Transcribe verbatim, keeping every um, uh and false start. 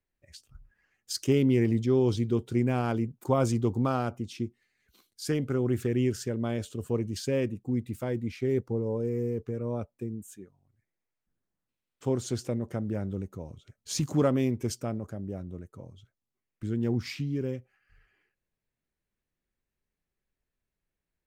schemi religiosi, dottrinali, quasi dogmatici, sempre un riferirsi al maestro fuori di sé di cui ti fai discepolo, e però attenzione, forse stanno cambiando le cose, sicuramente stanno cambiando le cose, bisogna uscire